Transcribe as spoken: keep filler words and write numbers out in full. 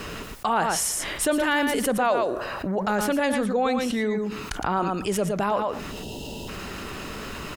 us. Sometimes, sometimes it's about, uh, sometimes we're going through, um, is about